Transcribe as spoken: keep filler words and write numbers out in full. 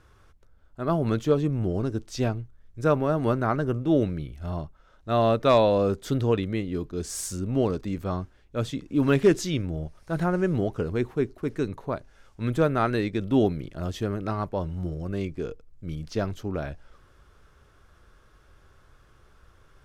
然后我们就要去磨那个浆，你知道吗？我们拿那个糯米啊，然后到村头里面有个石磨的地方，要去，我们也可以自己磨，但他那边磨可能会会会更快。我们就要拿了一个糯米，然后去那边让他帮我磨那个米浆出来。